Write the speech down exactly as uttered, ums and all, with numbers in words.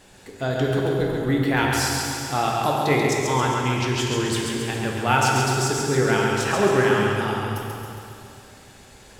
Uh, do a couple quick recaps, uh, updates on major stories from the end of last week, specifically around Telegram. Um,